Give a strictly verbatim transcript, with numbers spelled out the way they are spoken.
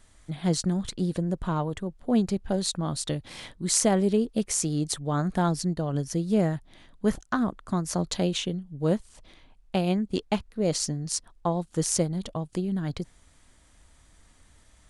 has not even the power to appoint a postmaster whose salary exceeds one thousand dollars a year without consultation with and the acquiescence of the Senate of the United States.